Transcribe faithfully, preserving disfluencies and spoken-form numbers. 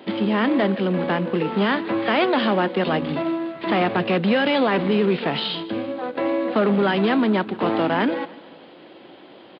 Kesihan dan kelembutan kulitnya, saya nggak khawatir lagi. Saya pakai Biore Lively Refresh. Formulanya menyapu kotoran,